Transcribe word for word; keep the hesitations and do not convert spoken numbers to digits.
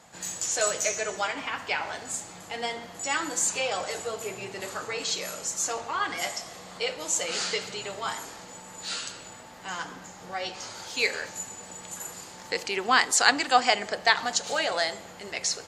So I go to one and a half gallons, and then down the scale it will give you the different ratios. So on it, it will say fifty to one, um, right here, fifty to one. So I'm going to go ahead and put that much oil in and mix with